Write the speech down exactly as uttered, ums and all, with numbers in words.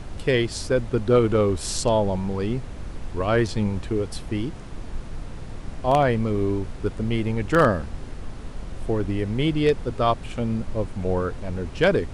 "Okay," said the dodo solemnly, rising to its feet. "I move that the meeting adjourn for the immediate adoption of more energetic